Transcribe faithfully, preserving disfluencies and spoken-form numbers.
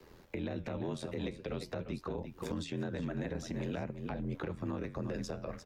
El altavoz electrostático funciona de manera similar al micrófono de condensador.